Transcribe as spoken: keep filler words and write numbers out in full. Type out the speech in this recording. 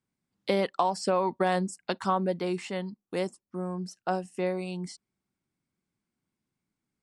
It also rents accommodation with rooms of varying standards.